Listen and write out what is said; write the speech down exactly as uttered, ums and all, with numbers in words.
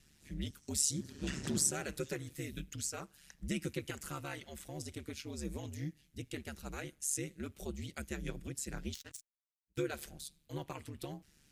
public aussi. Donc tout ça, la totalité de tout ça, dès que quelqu'un travaille en France, dès que quelque chose est vendu, dès que quelqu'un travaille, c'est le produit intérieur brut, c'est la richesse de la France. On en parle tout le temps.